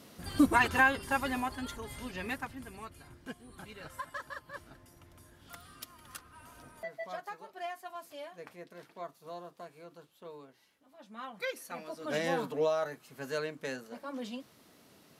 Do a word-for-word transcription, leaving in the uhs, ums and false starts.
Vai, tra trava a moto antes que ele fuja. Mete à frente da moto. Vira-se. Já está com pressa você? Daqui a três quartos de hora está aqui outras pessoas. Não faz mal. Quem são as outras? Vêm ajudar aqui fazer a limpeza. Dá cá um beijinho.